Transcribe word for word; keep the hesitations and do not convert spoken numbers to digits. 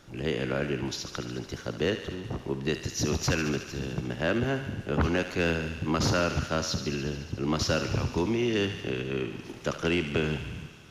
الهيئة العليا المستقلة للانتخابات وبدأت وتسلمت مهامها. هناك مسار خاص بالمسار الحكومي تقريب